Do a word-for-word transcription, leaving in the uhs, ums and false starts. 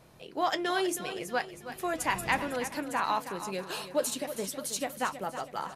What annoys me is when, for a test, everyone always comes out afterwards and goes, what did you get for this? What did you get for that? Blah, blah, blah.